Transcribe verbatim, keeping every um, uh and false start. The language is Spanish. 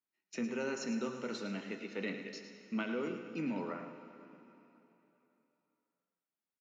centradas en dos personajes diferentes, Malloy y Moira.